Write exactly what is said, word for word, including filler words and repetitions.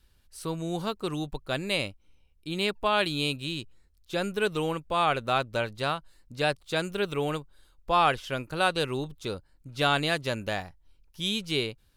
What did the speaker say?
समूहक रूप कन्नै, इ'नें प्हाड़ियें गी चंद्रद्रोण प्हाड़ दा दर्जा जां चंद्रद्रोण प्हाड़ श्रृंखला दे रूप च जानेआ जंदा ऐ की जे